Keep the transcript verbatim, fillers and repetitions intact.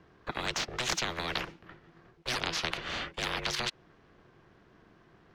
ooit dichter worden. Ja, dat was... Ja, dat was...